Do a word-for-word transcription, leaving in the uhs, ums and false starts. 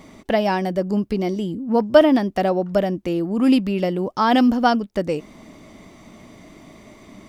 ಪ್ರಯಾಣದ ಗುಂಪಿನಲ್ಲಿ ಒಬ್ಬರ ನಂತರ ಒಬ್ಬರಂತೆ ಉರುಳಿ ಬೀಳಲು ಆರಂಭವಾಗುತ್ತದೆ.